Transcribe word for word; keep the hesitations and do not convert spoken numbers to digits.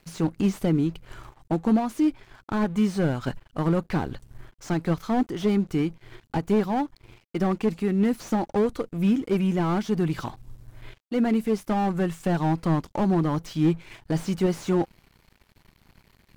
islamique ont commencé à dix heures heure locale, cinq heures trente G M T, à Téhéran et dans quelques neuf cents autres villes et villages de l'Iran. Les manifestants veulent faire entendre au monde entier la situation